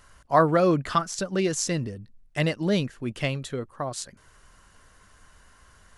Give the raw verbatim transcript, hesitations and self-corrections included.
Our road constantly ascended, and at length we came to a crossing.